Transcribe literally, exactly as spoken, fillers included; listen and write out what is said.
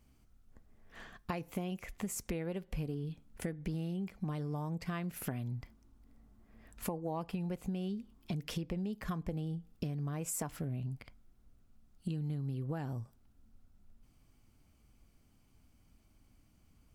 I thank the Spirit of Pity for being my longtime friend, for walking with me and keeping me company in my suffering. You knew me well.